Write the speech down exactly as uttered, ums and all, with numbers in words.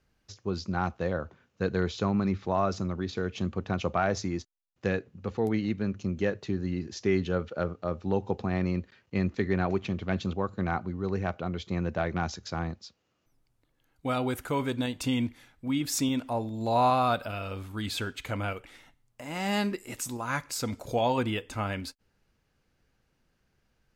was not there, that there are so many flaws in the research and potential biases that before we even can get to the stage of, of, of local planning and figuring out which interventions work or not, we really have to understand the diagnostic science. Well, with COVID nineteen, we've seen a lot of research come out, and it's lacked some quality at times.